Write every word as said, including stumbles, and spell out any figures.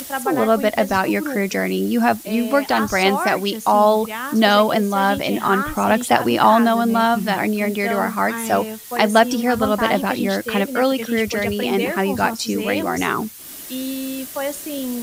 a little bit about your career journey. You have you've worked on brands that we all know and love, and on products that we all know and love that are near and dear to our hearts. So I'd love to hear a little bit about your kind of early career journey and how you got to where you are now.